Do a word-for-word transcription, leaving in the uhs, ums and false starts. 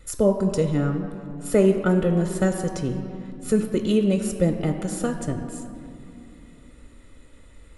spoken to him, save under necessity, since the evening spent at the Suttons.